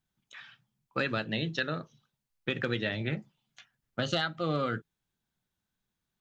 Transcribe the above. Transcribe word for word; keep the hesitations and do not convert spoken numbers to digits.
कोई बात नहीं, चलो फिर कभी जाएंगे। वैसे आप